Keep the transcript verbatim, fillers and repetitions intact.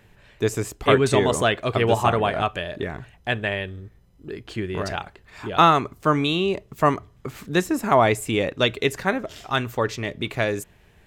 This is part. It was almost like, okay, well, how do I up it? Yeah, and then cue the right. attack. Yeah. Um, for me, from this is how I see it. Like, it's kind of unfortunate because